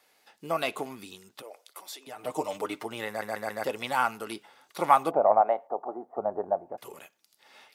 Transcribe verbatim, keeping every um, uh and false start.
Non è convinto, consigliando a Colombo di punire i terminandoli, trovando però la netta opposizione del navigatore,